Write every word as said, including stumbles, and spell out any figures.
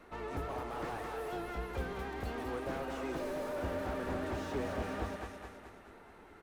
You are my life, and without you, I'm an empty shell.